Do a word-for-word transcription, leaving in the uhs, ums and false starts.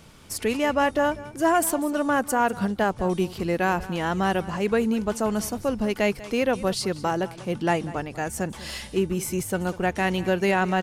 अस्ट्रेलियाबाट जहाँ समुद्रमा चार घण्टा पौडी खेलेर आफ्नी आमा र भाइ बहिनी बचाउन सफल भएका एक तेह्र वर्षीय बालक हेडलाइन बनेका छन्। एबीसीसँग कुराकानी गर्दै आमा